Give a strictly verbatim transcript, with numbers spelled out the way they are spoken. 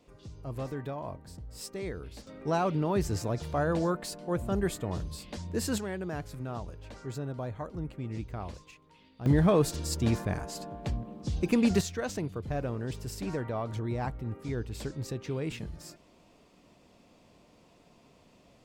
of other dogs, stares, loud noises like fireworks or thunderstorms. This is Random Acts of Knowledge, presented by Heartland Community College. I'm your host, Steve Fast. It can be distressing for pet owners to see their dogs react in fear to certain situations.